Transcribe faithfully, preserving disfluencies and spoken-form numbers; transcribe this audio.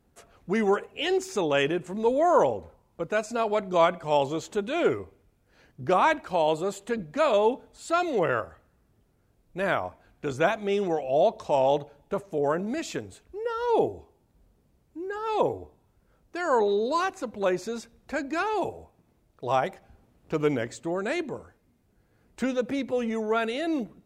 we were insulated from the world. But that's not what God calls us to do. God calls us to go somewhere. Now, does that mean we're all called to foreign missions? No. No. There are lots of places to go, like to the next door neighbor, to the people you run into